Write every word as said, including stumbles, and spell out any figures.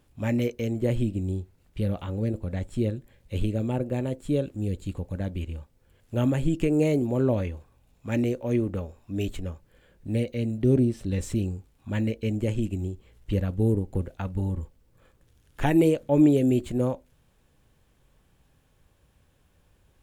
mane en jahigni piero ang'wen kod achiel e higa mar gana achiel mia ochiko kod abiriyo. Ng'ama hike ng'eny moloyo mane oyudo michno ne en Doris Lessing mane en jahigni piero aboro kod aboro. Kane omiye michno